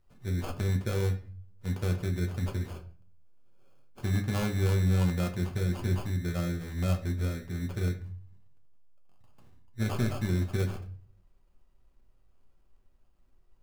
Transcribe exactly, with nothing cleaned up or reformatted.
It is storytelling and trusted distances. So you can already already know about this shared history that I will not be dragged into. This history is just